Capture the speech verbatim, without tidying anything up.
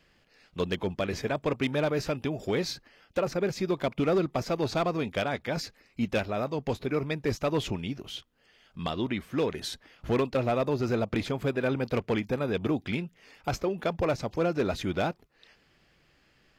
donde comparecerá por primera vez ante un juez tras haber sido capturado el pasado sábado en Caracas y trasladado posteriormente a Estados Unidos. Maduro y Flores fueron trasladados desde la Prisión Federal Metropolitana de Brooklyn hasta un campo a las afueras de la ciudad,